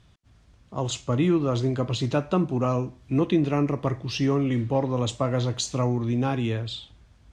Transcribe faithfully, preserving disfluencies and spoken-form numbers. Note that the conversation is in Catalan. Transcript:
Els períodes d'incapacitat temporal no tindran repercussió en l'import de les pagues extraordinàries.